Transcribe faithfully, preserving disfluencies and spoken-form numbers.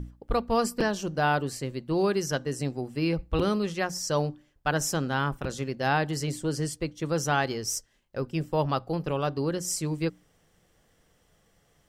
O propósito é ajudar os servidores a desenvolver planos de ação para sanar fragilidades em suas respectivas áreas. É o que informa a controladora Silvia